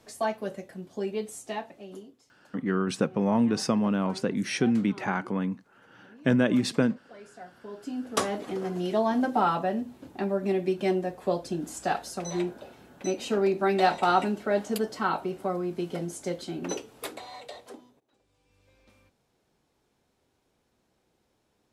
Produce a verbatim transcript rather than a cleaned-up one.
Looks like with a completed step eight. Yours that belong to someone else that you shouldn't be tackling, and that you spent. Place our quilting thread in the needle and the bobbin, and we're going to begin the quilting steps. So we make sure we bring that bobbin thread to the top before we begin stitching.